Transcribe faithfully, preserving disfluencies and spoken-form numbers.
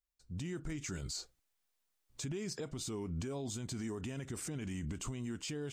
Dear patrons, today's episode delves into the organic affinity between your cherished